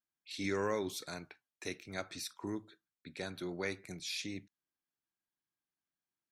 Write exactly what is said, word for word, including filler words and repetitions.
He arose and, taking up his crook, began to awaken the sheep.